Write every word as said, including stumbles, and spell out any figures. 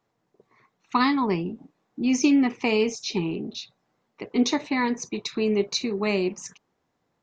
Finally, using the phase change, the interference between the two waves